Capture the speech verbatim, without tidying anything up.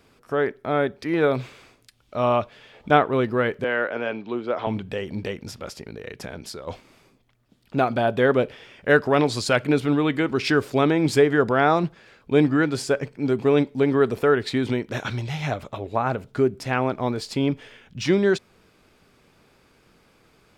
Great idea. Uh, not really great there. And then lose at home to Dayton. Dayton's the best team in the A ten, so not bad there. But Eric Reynolds the second has been really good. Rasheer Fleming, Xavier Brown, Lynn Greer the second, the Lynn Greer the third, excuse me. I mean, they have a lot of good talent on this team. Juniors.